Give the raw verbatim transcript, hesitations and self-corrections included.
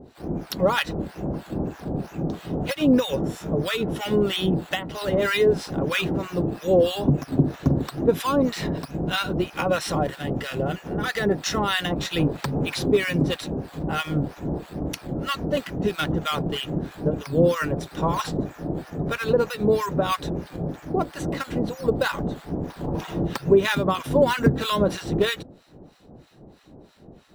Right, heading north, away from the battle areas, away from the war, to find uh, the other side of Angola. I'm now going to try and actually experience it, um, not think too much about the, the, the war and its past, but a little bit more about what this country is all about. We have about four hundred kilometers to go.